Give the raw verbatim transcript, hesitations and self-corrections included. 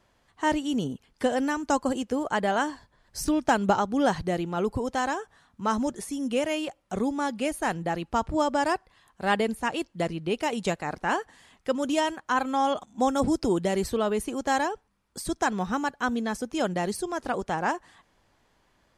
Hari ini, keenam tokoh itu adalah Sultan Ba'abullah dari Maluku Utara, Mahmud Singgerei Rumagesan dari Papua Barat, Raden Said dari D K I Jakarta, kemudian Arnold Monohutu dari Sulawesi Utara, Sultan Muhammad Amin Nasution dari Sumatera Utara,